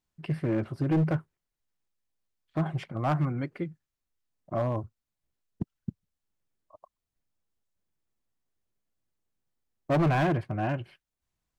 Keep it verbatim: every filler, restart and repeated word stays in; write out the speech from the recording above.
كيف فطير انت؟ صح، مش كان مع احمد مكي؟ اه. اه، ما انا عارف ما انا عارف.